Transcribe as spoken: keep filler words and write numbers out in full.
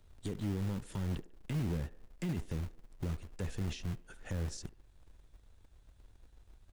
yet you will not find anywhere anything like a definition of heresy.